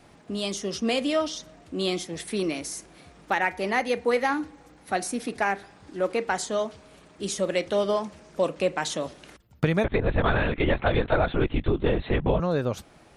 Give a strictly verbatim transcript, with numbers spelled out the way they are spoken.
ni en sus medios ni en sus fines, para que nadie pueda falsificar lo que pasó y, sobre todo, por qué pasó. Primer fin de semana en el que ya está abierta la solicitud de ese bono de dos